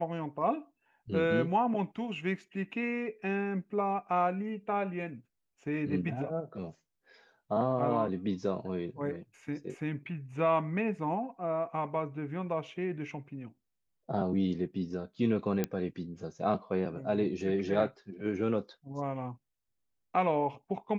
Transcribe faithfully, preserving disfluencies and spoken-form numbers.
orientale. Euh, Mhm. moi, à mon tour, je vais expliquer un plat à l'italienne. C'est des pizzas. D'accord. Ah, Alors, les pizzas, oui, ouais, oui. c'est C'est... c'est une pizza maison euh, à base de viande hachée et de champignons. Ah oui, les pizzas. Qui ne connaît pas les pizzas? C'est incroyable. Mhm. Allez, C'est j'ai j'ai clair. hâte, je, je note. Voilà. Alors, pour